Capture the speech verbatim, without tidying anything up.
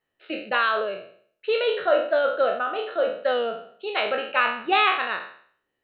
สิบดาวเลยพี่ไม่เคยเจอเกิดมาไม่เคยเจอที่ไหนบริการแย่ขนาด